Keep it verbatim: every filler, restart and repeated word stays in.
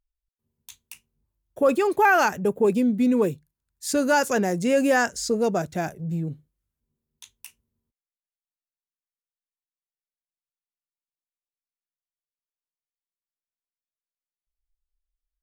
Kogin Kwara da kogin Benue sun ratsa Najeriya sun raba ta biyu.